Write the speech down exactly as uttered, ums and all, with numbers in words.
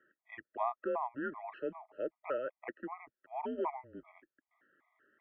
এই পাকা আমের রসালো ভাতটা একেবারে পরম আনন্দ দেয়।